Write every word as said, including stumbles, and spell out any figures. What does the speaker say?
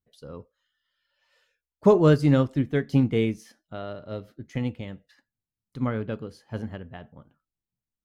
So quote was, you know, through thirteen days uh, of training camp, Demario Douglas hasn't had a bad one.